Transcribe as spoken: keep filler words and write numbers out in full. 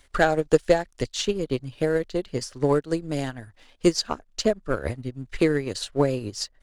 proud of the fact that she had inherited his lordly manner, his hot temper and imperious ways.